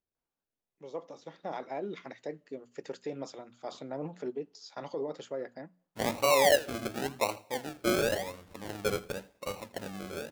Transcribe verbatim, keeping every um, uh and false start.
بالظبط، اصل احنا على الاقل هنحتاج فطيرتين مثلا، فعشان نعملهم في البيت هناخد وقت شويه، فاهم؟ ما احنا وقت المجهود بعد فاضي، فنقوم ده